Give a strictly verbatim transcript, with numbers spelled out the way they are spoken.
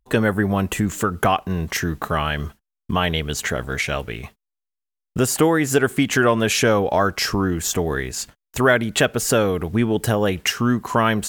Welcome everyone to Forgotten True Crime. My name is Trevor Shelby. The stories that are featured on this show are true stories. Throughout each episode, we will tell a true crime